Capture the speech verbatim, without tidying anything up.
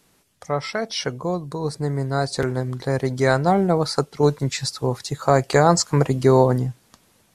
Прошедший год был знаменательным для регионального сотрудничества в Тихоокеанском регионе.